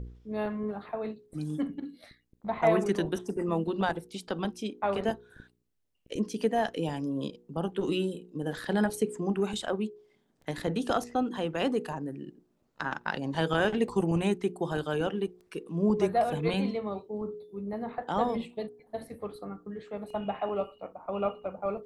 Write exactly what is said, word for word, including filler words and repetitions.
ما حاولت مم. حاولتي بحاول والله. تتبسطي بالموجود ما عرفتيش؟ طب ما انت حاولت. كده، انت كده يعني برضو ايه، مدخله نفسك في مود وحش قوي، هيخليكي اصلا، هيبعدك عن ال... ع- يعني هيغير لك هرموناتك وهيغير لك ما ده مودك، اوريدي فاهماني؟ اللي موجود، وان انا حتى اه. مش بدي نفسي فرصه، انا كل شويه مثلا بحاول اكتر بحاول اكتر بحاول